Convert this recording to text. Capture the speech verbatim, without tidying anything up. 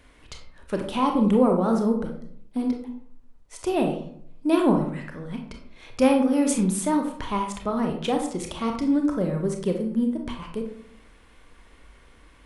For the cabin door was open, and, stay, now I recollect, Danglars himself passed by just as Captain Leclere was giving me the packet